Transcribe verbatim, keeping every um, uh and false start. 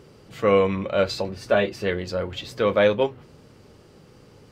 from a solid state series though, which is still available.